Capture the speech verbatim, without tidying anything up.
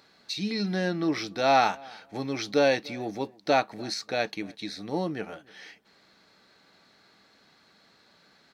Сильная нужда вынуждает его вот так выскакивать из номера